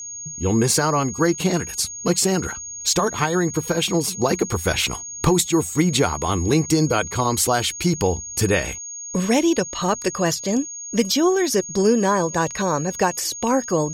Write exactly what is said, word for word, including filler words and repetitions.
you'll miss out on great candidates like Sandra. Start hiring professionals like a professional. Post your free job on linkedin dot com slash people today. Ready to pop the question? The jewelers at Blue Nile dot com have got sparkle